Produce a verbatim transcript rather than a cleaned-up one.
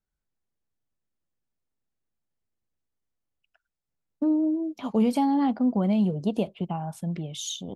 嗯，我觉得加拿大跟国内有一点最大的分别是，